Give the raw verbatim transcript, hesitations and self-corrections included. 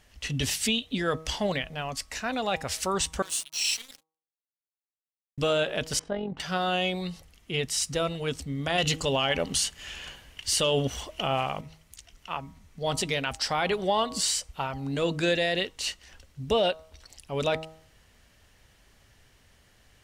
to defeat your opponent. Now, it's kind of like a first-person shooter, but at the same time, it's done with magical items. So, uh, I'm, once again, I've tried it once. I'm no good at it, but I would like